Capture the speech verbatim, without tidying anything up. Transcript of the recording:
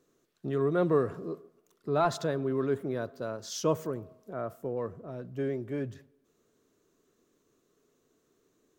And you'll remember last time we were looking at uh, suffering uh, for uh, doing good.